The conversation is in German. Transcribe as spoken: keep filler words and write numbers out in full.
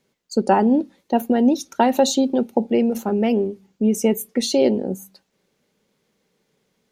Sodann darf man nicht drei verschiedene Probleme vermengen, wie es jetzt geschehen ist.